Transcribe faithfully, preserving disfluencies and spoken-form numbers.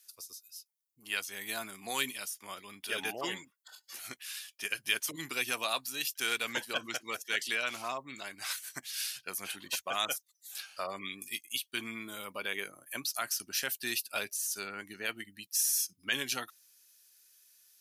was das ist. Ja, sehr gerne. Moin erstmal. Und äh, ja, der, Zungen, der, der Zungenbrecher war Absicht, äh, damit wir auch ein bisschen was zu erklären haben. Nein, das ist natürlich Spaß. ähm, ich bin äh, bei der Ems-Achse beschäftigt als äh, Gewerbegebietsmanager